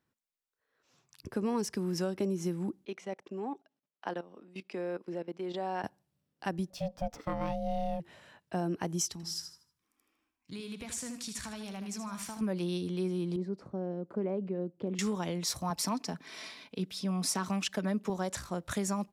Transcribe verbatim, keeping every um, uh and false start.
Comment est-ce que vous organisez-vous exactement? Alors, vu que vous avez déjà habitude de travailler euh, à distance. Les, les personnes qui travaillent à la maison informent les, les, les autres euh, collègues euh, quel jour elles seront absentes. Et puis on s'arrange quand même pour être présente